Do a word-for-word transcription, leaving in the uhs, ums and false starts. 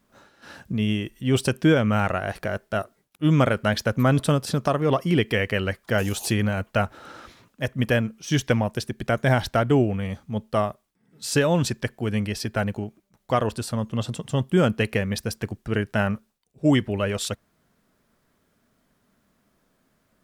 Niin just se työmäärä ehkä, että ymmärretäänkö sitä, että mä en nyt sano, että siinä tarvii olla ilkeä kellekään just siinä, että, että miten systemaattisesti pitää tehdä sitä duunia, mutta se on sitten kuitenkin sitä niin kuin karusti sanottuna, se on työn tekemistä sitten, kun pyritään huipulle jossakin.